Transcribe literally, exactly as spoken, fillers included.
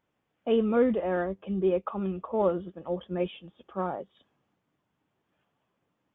A mode error can be a common cause of an automation surprise.